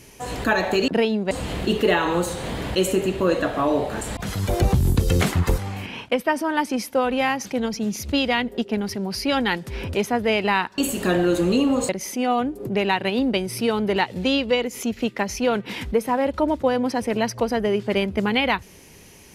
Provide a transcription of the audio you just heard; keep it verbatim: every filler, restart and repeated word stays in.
características y creamos este tipo de tapabocas. Estas son las historias que nos inspiran y que nos emocionan, esas de la los unimos. Versión, de la reinvención, de la diversificación, de saber cómo podemos hacer las cosas de diferente manera.